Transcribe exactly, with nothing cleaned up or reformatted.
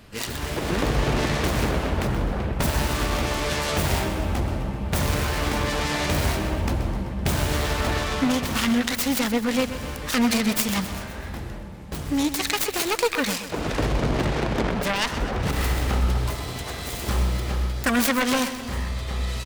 মেঘ ভানুর কাছেই যাবে বলে আমি ভেবেছিলাম। মেয়েটার কাছে গেল কি করে? তুমি যে বললে